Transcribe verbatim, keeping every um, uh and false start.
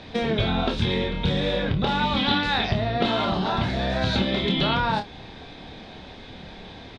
Mile high air, say goodbye.